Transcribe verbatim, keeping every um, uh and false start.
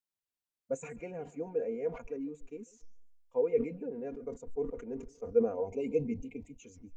بس هتيجي لها في يوم من الايام، هتلاقي يوز كيس قويه جدا ان هي تقدر تسبورتك ان انت تستخدمها، وهتلاقي جيت بيديك الفيتشرز دي.